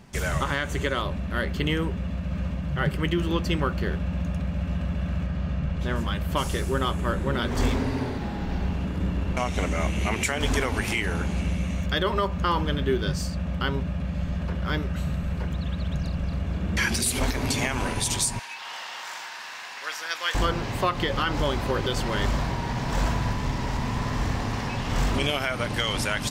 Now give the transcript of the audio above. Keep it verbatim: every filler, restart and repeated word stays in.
Get out. I have to get out. All right, can you? All right, can we do a little teamwork here? Never mind. Fuck it. We're not part. We're not a team. Talking about. I'm trying to get over here. I don't know how I'm gonna do this. I'm. I'm. God, this fucking camera is just. Where's the headlight button? Fuck it. I'm going for it this way. We know how that goes, actually.